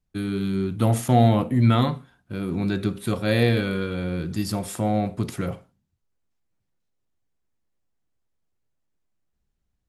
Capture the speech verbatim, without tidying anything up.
euh, d'enfants humains, euh, on adopterait euh, des enfants pot de fleurs.